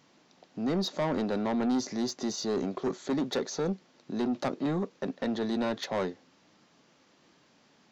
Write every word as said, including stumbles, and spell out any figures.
Names found in the nominees' list this year include Philip Jackson, Lui Tuck Yew and Angelina Choy.